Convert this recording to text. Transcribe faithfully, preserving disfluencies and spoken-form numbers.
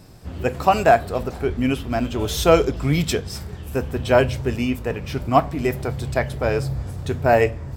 The conduct of the municipal manager was so egregious that the judge believed that it should not be left up to taxpayers to pay,